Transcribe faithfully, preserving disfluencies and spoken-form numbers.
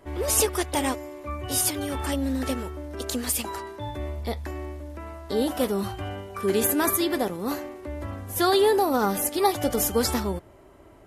もしよかったら一緒にお買い物でも行きませんか？え、いいけどクリスマスイブだろ。そういうのは好きな人と過ごした方が